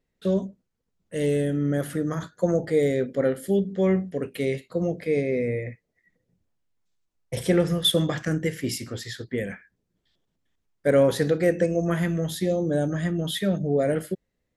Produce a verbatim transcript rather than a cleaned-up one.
Eh, me fui más como que por el fútbol, porque es como que, es que los dos son bastante físicos, si supieras. Pero siento que tengo más emoción, me da más emoción jugar al fútbol